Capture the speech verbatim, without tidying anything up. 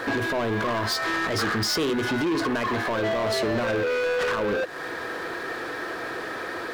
magnifying glass, as you can see, and if you've used a magnifying glass you'll know how it